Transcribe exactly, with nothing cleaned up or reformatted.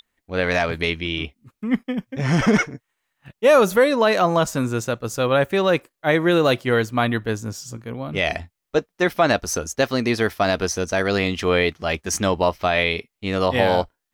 whatever that would may be. Yeah, it was very light on lessons this episode, but I feel like I really like yours. Mind Your Business is a good one. Yeah, but they're fun episodes. Definitely, these are fun episodes. I really enjoyed like the snowball fight. You know, the yeah. whole